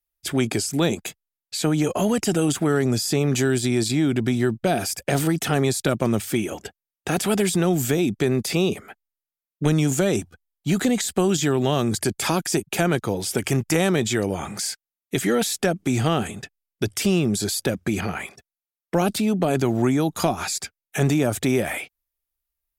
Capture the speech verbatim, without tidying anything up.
its weakest link. So you owe it to those wearing the same jersey as you to be your best every time you step on the field. That's why there's no vape in team. When you vape, you can expose your lungs to toxic chemicals that can damage your lungs. If you're a step behind, the team's a step behind. Brought to you by The Real Cost and the F D A.